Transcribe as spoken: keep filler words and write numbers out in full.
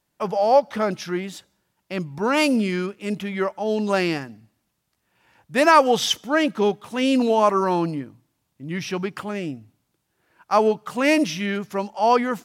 of all countries and bring you into your own land. Then I will sprinkle clean water on you, and you shall be clean. I will cleanse you from all your